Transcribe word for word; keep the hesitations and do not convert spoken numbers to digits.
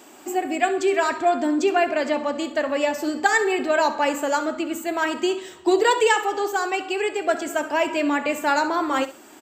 Sir Viramji Rathod, Dhanjibhai Prajapati, તરવૈયા સુલતાનવીર દ્વારા અપાઈ સલામતી વિશે માહિતી. કુદરતી આફતો સામે કેવી રીતે બચી શકાય તે માટે શાળામાં માહિતી